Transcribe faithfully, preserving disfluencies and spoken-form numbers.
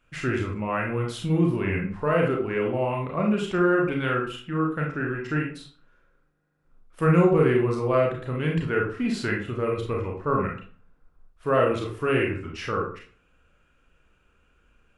Pictures of mine went smoothly and privately along, undisturbed in their obscure country retreats, for nobody was allowed to come into their precincts without a special permit, for I was afraid of the church.